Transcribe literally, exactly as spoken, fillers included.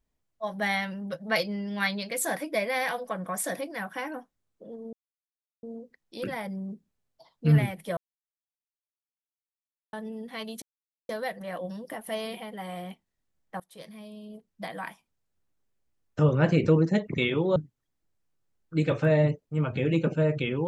Ồ, và vậy ngoài những cái sở thích đấy ra ông còn có sở thích nào khác không? Ừ, ý là như Ừ. là kiểu hay đi chơi với bạn bè uống cà phê hay là đọc truyện hay đại loại. Thường á thì tôi thích kiểu đi cà phê, nhưng mà kiểu đi cà phê kiểu